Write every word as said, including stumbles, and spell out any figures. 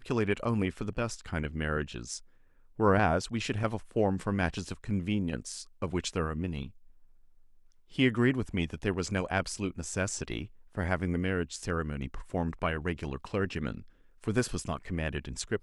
stipulated only for the best kind of marriages, whereas we should have a form for matches of convenience, of which there are many. He agreed with me that there was no absolute necessity for having the marriage ceremony performed by a regular clergyman, for this was not commanded in Scripture.